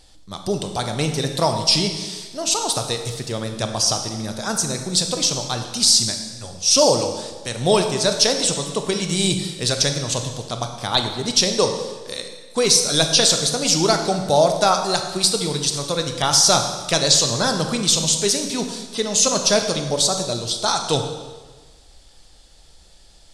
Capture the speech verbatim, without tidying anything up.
Ma appunto pagamenti elettronici non sono state effettivamente abbassate, eliminate, anzi in alcuni settori sono altissime, non solo, per molti esercenti, soprattutto quelli di esercenti, non so, tipo tabaccaio, via dicendo, eh, questa, l'accesso a questa misura comporta l'acquisto di un registratore di cassa che adesso non hanno, quindi sono spese in più che non sono certo rimborsate dallo Stato.